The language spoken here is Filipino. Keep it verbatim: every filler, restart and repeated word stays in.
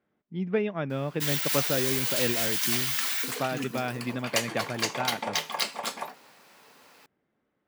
Yun ba yung ano, kinuwento ko sa'yo yung sa L R T? Pa 'di ba hindi naman tayo nagsasalita tapos